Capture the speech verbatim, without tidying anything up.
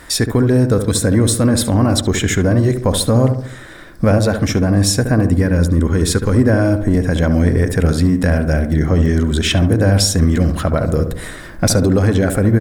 کل دادگستری استان اصفهان از کشته شدن یک پاسدار و زخمی شدن سه تن دیگر از نیروهای سپاهی در پی تجمع اعتراضی در درگیری‌های روز شنبه در سمیرون خبر داد. اسدالله جعفری